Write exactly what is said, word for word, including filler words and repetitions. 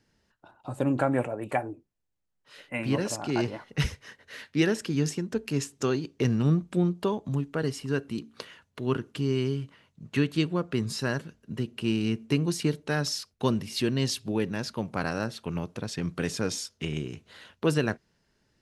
hacer un cambio radical en Vieras otra que, área. vieras que yo siento que estoy en un punto muy parecido a ti, porque yo llego a pensar de que tengo ciertas condiciones buenas comparadas con otras empresas, eh, pues de la